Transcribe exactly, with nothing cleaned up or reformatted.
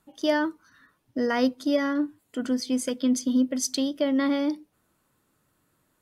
किया, लाइक किया, to to three seconds यहीं पर स्टे करना है।